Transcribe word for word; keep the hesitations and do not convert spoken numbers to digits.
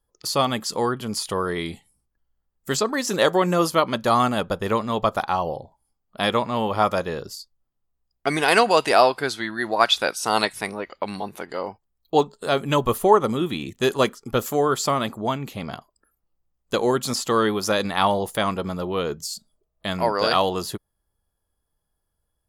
Sonic's origin story, for some reason everyone knows about Madonna, but they don't know about the owl. I don't know how that is. I mean, I know about the owl because we rewatched that Sonic thing like a month ago. Well, uh, no, before the movie, the, like before Sonic one came out, the origin story was that an owl found him in the woods, and oh, really? The owl is who.